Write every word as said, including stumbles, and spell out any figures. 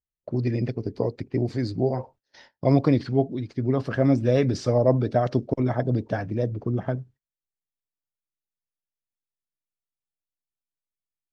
الكود اللي انت كنت بتقعد تكتبه في اسبوع، او ممكن يكتبوه يكتبوا لك في خمس دقائق بالثغرات بتاعته بكل حاجه، بالتعديلات بكل حاجه.